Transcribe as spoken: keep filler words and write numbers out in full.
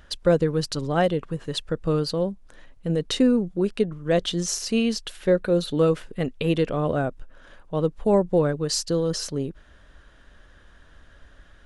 His brother was delighted with this proposal, and the two wicked wretches seized Ferko's loaf and ate it all up, while the poor boy was still asleep.